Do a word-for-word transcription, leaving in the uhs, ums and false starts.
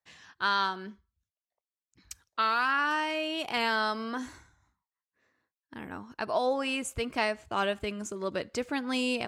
Um, I am, I don't know, I've always think I've thought of things a little bit differently